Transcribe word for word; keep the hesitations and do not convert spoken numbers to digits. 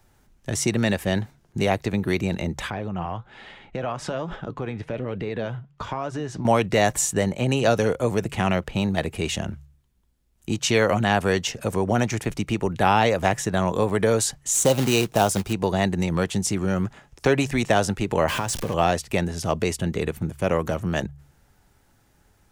acetaminophen, the active ingredient in Tylenol. It also, according to federal data, causes more deaths than any other over-the-counter pain medication. Each year, on average, over one hundred fifty people die of accidental overdose, seventy-eight thousand people land in the emergency room, thirty-three thousand people are hospitalized. Again, this is all based on data from the federal government.